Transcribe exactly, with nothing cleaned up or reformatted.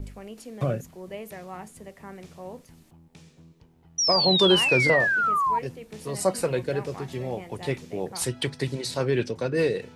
twenty-two million school days are lost to the common cold? あ、本当ですか。じゃあ、えっと、サクさんが行かれた時もこう結構積極的に喋るとかで